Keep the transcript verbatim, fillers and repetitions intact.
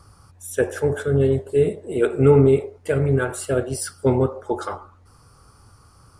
Cette fonctionnalité est nommée Terminal Service Remote Program.